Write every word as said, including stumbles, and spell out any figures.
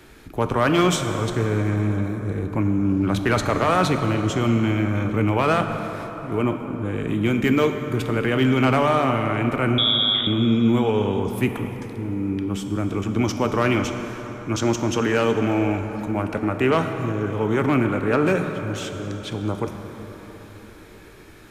Cuatro años, la verdad es que eh, con las pilas cargadas y con la ilusión eh, renovada. Y bueno, eh, yo entiendo que Euskal Herria Bildu en Araba entra en un nuevo ciclo. Los, durante los últimos cuatro años nos hemos consolidado como, como alternativa eh, de gobierno en el Herrialde, somos eh, segunda fuerza.